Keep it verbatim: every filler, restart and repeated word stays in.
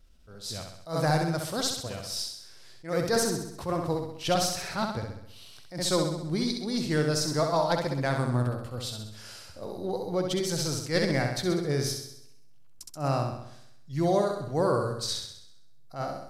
yeah. of that in the first place. Yeah. You know, it doesn't, quote unquote, just happen. And so we, we hear this and go, oh, I could never murder a person. What Jesus is getting at, too, is uh, your words uh,